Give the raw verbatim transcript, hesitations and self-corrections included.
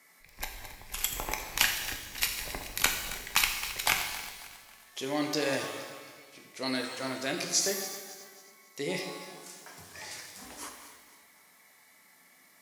Do you want, uh, do you want, a, do you want a dental stick? Do you?